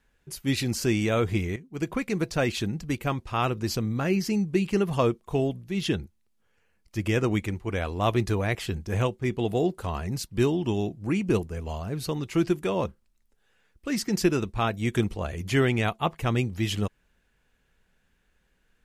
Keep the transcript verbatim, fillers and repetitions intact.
It's Vision C E O here with a quick invitation to become part of this amazing beacon of hope called Vision. Together we can put our love into action to help people of all kinds build or rebuild their lives on the truth of God. Please consider the part you can play during our upcoming Vision.